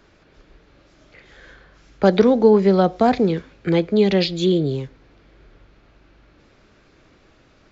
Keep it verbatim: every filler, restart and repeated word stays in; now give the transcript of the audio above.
подруга увела парня на дне рождения